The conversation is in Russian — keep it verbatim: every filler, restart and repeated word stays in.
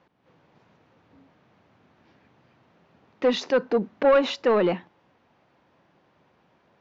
Ты что, тупой, что ли?